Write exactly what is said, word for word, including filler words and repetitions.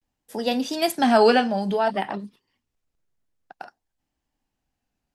يعني في ناس مهولة الموضوع ده قوي.